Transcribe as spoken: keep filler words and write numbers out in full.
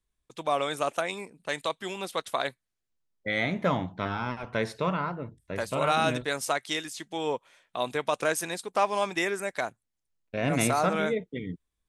O Tubarões lá tá em, tá em top um na Spotify. É, então, tá, tá estourado, tá Tá estourado estourado. E mesmo. pensar que eles, tipo, há um tempo atrás você nem escutava o nome deles, né, cara? É, nem Engraçado, né? sabia que.